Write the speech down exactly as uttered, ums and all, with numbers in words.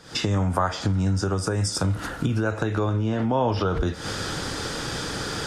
Sieją właśnie między rodzeństwem i dlatego nie może być